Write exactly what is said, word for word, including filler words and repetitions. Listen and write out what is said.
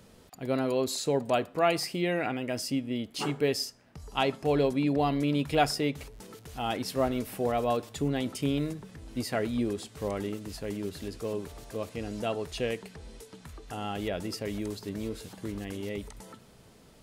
I'm gonna go sort by price here, and I can see the cheapest iPolo V one Mini Classic uh, is running for about two nineteen. These are used, probably. These are used. Let's go go ahead and double check. Uh, yeah, these are used. The news at three ninety-eight.